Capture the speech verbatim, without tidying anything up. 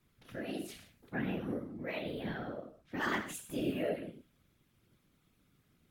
Freeze Frame Radio rocks, dude.